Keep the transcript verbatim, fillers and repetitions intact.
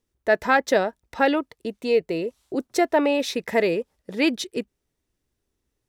तथा च फलुट् इत्येते उच्चतमे शिखरे रिज् इत्यस्य